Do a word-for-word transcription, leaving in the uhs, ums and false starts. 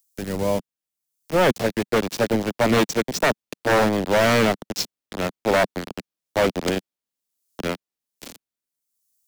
Doing well. All right, take your thirty seconds if I need to. If you start falling away, I can just, you know, pull up and close the lid. You know.